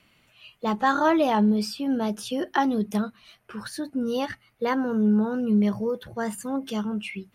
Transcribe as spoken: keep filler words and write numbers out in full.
La parole est à Monsieur Mathieu Hanotin, pour soutenir l'amendement numéro trois cent quarante-huit.